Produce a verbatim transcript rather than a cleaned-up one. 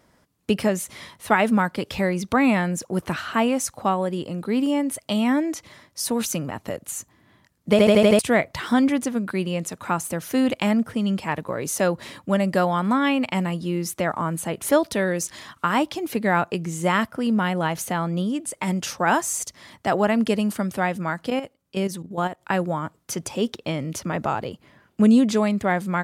Because Thrive Market carries brands with the highest quality ingredients and sourcing methods. They, they, they restrict hundreds of ingredients across their food and cleaning categories. So when I go online and I use their on-site filters, I can figure out exactly my lifestyle needs and trust that what I'm getting from Thrive Market is what I want to take into my body. When you join Thrive Market,